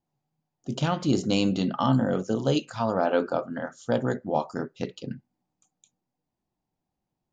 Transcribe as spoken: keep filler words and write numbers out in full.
The county is named in honor of the late Colorado Governor Frederick Walker Pitkin.